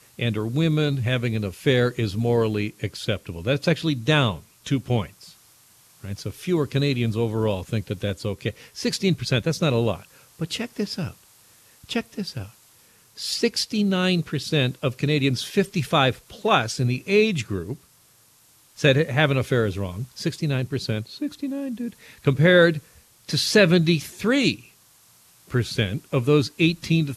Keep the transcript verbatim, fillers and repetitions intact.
and or women having an affair is morally acceptable. That's actually down two points. Right? So fewer Canadians overall think that that's okay. sixteen percent, that's not a lot. But check this out. Check this out. sixty-nine percent of Canadians fifty-five plus in the age group said having an affair is wrong. sixty-nine percent. sixty-nine, dude. Compared to seventy-three percent of those eighteen to